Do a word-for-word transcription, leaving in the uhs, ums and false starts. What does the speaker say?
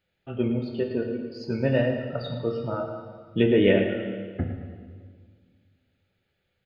de mousqueterie se mêlèrent à son cauchemar, l'éveillèrent.